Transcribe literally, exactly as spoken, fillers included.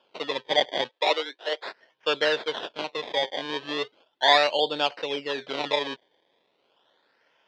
We're going to put up our body pics for Bears versus Panthers, so if any of you are old enough to legally gamble,